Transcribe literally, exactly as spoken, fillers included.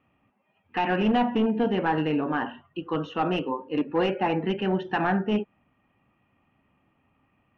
Carolina Pinto de Valdelomar y con su amigo, el poeta Enrique Bustamante,